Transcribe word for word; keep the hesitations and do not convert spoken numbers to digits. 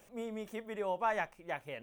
มีมีคลิปวิดีโอป่ะอยากอยากเห็น